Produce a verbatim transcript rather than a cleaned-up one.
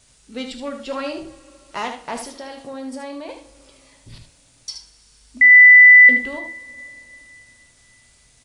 which would join at acetyl coenzyme A into